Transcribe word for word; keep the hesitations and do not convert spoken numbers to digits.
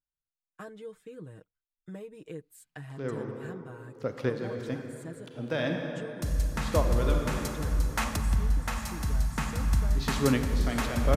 And you'll feel it. Maybe it's a head-turning handbag. That clears everything. And then start the rhythm. This is running at the same tempo.